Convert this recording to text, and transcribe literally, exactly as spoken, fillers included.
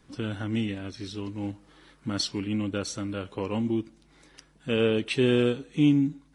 همه عزیزان و مسئولین و دستاندرکاران بود که این